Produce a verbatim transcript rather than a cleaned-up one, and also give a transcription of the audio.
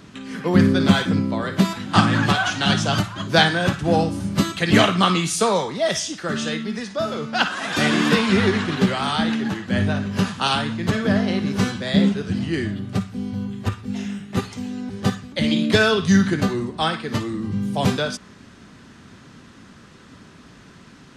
With the knife and fork, I'm much nicer than a dwarf. Can your mummy sew? Yes, she crocheted me this bow. Anything you can do, I can do better. I can do anything better than you. Any girl you can woo, I can woo fonder.